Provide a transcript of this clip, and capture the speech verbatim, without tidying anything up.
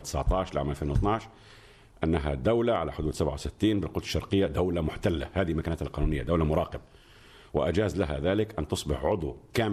تسعة عشر لعام ألفين واثني عشر أنها دولة على حدود سبعة وستين بالقدس الشرقية، دولة محتلة، هذه مكانتها القانونية، دولة مراقب، وأجاز لها ذلك أن تصبح عضو كامل